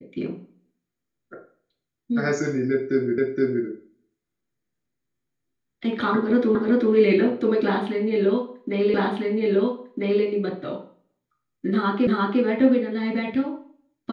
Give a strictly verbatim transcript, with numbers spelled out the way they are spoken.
लेती हूँ। हम्म, ऐसे नहीं लेते भी लेते भी नहीं। एक काम करो, तुम करो, तुम ही ले लो, तुम्हें क्लास लेनी है लो, नहीं लेनी मत दो। नहा के नहा के बैठो, बिना नहाए बैठो,